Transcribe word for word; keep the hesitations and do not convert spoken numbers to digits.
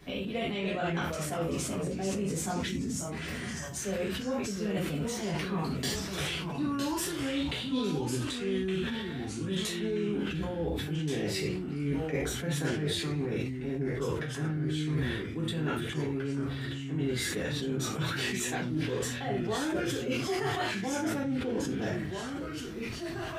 You don't know me well enough to say these things and make these assumptions. So if you want me to do anything, say I can't. You were also very keen to retain your femininity. You express that very strongly in the book. Um, would turn up for training in a miniskirt and sparky sandals. Why was it? Why was that important then?